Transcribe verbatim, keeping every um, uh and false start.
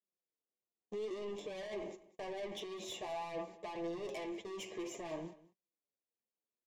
He inherits Sarah G. Sharabani and P. Krishnan.